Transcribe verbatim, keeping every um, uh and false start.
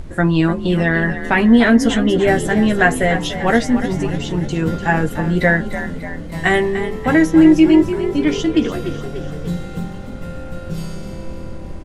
from you, either find me on social media, send me a message. What are some things that you should do as a leader? And what are some things you think leaders should be doing?